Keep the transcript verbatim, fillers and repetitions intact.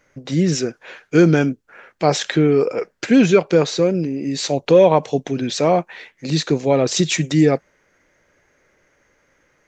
disent eux-mêmes. Parce que euh, plusieurs personnes, ils sont torts à propos de ça. Ils disent que voilà, si tu dis à